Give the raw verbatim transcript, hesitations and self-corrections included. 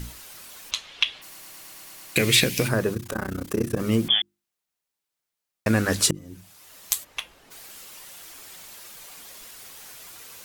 Kabishatu hari bitanu teza migi na chini